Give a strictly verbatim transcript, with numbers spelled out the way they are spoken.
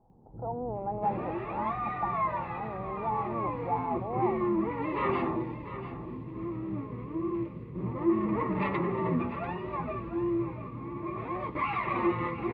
พรุ่งนี้มันวันหยุดราชการนะมีวันหยุดยาวด้วย